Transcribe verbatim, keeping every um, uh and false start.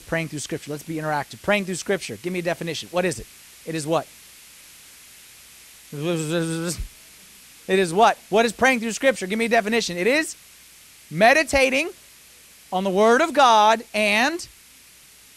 Praying through Scripture. Let's be interactive. Praying through Scripture. Give me a definition. What is it? It is what? It is what? What is praying through Scripture? Give me a definition. It is meditating on the Word of God and